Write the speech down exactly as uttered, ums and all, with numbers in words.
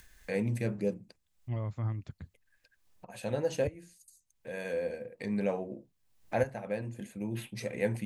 عيني فيها بجد. اه فهمتك. عشان انا شايف آه ان لو انا تعبان في الفلوس وشقيان